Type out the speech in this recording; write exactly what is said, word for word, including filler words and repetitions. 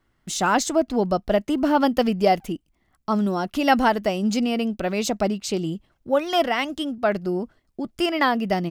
ಶಾಶ್ವತ್ ಒಬ್ಬ ಪ್ರತಿಭಾವಂತ ವಿದ್ಯಾರ್ಥಿ. ಅವ್ನು ಅಖಿಲ ಭಾರತ ಎಂಜಿನಿಯರಿಂಗ್ ಪ್ರವೇಶ ಪರೀಕ್ಷೆಲಿ ಒಳ್ಳೆ ರ್ಯಾಂಕಿಂಗ್ ಪಡ್ದು ಉತ್ತೀರ್ಣ ಆಗಿದಾನೆ.